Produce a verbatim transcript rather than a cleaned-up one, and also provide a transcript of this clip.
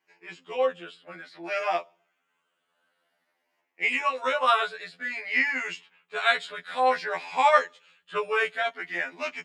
is gorgeous when it's lit up. And you don't realize it's being used to actually cause your heart to wake up again. Look at